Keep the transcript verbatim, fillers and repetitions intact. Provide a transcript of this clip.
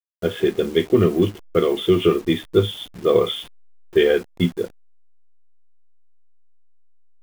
a ser també conegut per als seus artistes de l'esteatita.